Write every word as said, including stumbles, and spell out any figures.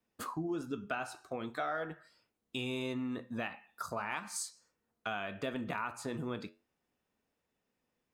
who was the best point guard in that class. Uh, Devin Dotson, who went to